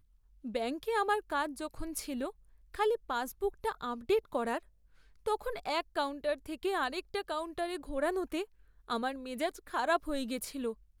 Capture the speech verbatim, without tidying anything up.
ব্যাঙ্কে আমার কাজ যখন ছিল খালি পাসবুকটা আপডেট করার, তখন এক কাউন্টার থেকে আরেকটা কাউন্টারে ঘোরানোতে আমার মেজাজ খারাপ হয়ে গেছিল।